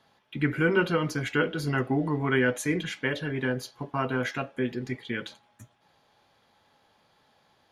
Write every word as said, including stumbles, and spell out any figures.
Die geplünderte und zerstörte Synagoge wurde Jahrzehnte später wieder ins Poppader Stadtbild integriert.